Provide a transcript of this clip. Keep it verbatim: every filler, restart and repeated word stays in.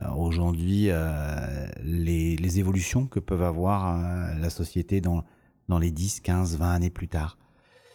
aujourd'hui euh, les, les évolutions que peuvent avoir euh, la société dans, dans les dix, quinze, vingt années plus tard.